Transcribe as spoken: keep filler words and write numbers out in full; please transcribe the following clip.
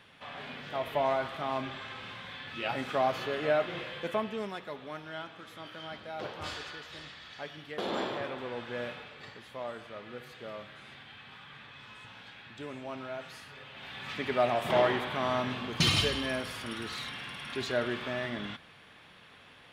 how far I've come yeah. in CrossFit. Yeah. If I'm doing like a one rep or something like that, a competition, I can get in my head a little bit as far as uh, lifts go. Doing one reps, think about how far you've come with your fitness and just, just everything. And